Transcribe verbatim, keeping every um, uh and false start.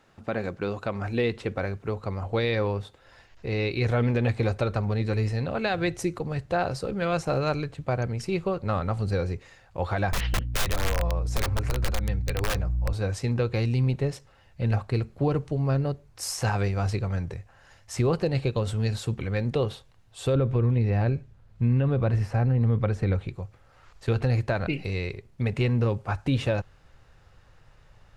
para que produzcan más leche, para que produzcan más huevos. Eh, y realmente no es que los tratan bonitos, le dicen, hola Betsy, ¿cómo estás? ¿Hoy me vas a dar leche para mis hijos? No, no funciona así. Ojalá. Pero se los maltrata también. Pero bueno, o sea, siento que hay límites en los que el cuerpo humano sabe, básicamente. Si vos tenés que consumir suplementos solo por un ideal, no me parece sano y no me parece lógico. Si vos tenés que estar Sí. eh, metiendo pastillas